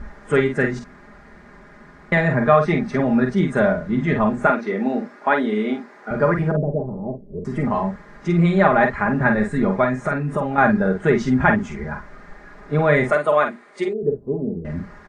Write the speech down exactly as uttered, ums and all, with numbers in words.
追真相。今天很高兴请我们的记者林俊宏上节目，欢迎。呃，各位听众大家好，我是俊宏。今天要来谈谈的是有关三中案的最新判决啊。因为三中案经历了十五年，